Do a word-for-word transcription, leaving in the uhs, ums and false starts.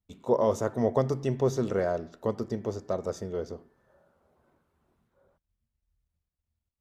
Y, cu- o sea, como cuánto tiempo es el real, cuánto tiempo se tarda haciendo eso.